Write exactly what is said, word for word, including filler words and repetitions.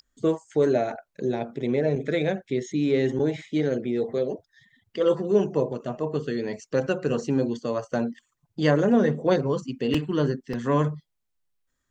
Esto fue la, la primera entrega, que sí es muy fiel al videojuego, que lo jugué un poco, tampoco soy un experto, pero sí me gustó bastante. Y hablando de juegos y películas de terror,